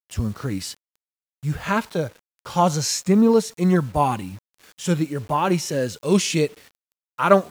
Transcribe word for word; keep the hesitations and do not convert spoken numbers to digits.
to increase. You have to cause a stimulus in your body so that your body says, oh shit, I don't